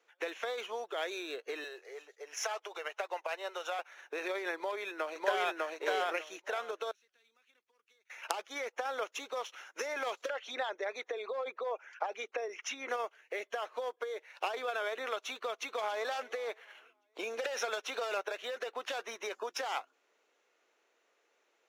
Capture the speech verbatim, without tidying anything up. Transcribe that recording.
del Facebook, ahí el, el, el Satu que me está acompañando ya desde hoy en el móvil nos está, móvil nos está eh, registrando todas estas imágenes porque aquí están los chicos de los Trajinantes, aquí está el Goico, aquí está el Chino, está Jope, ahí van a venir los chicos, chicos adelante, ingresan los chicos de los Trajinantes, escucha Titi, escucha.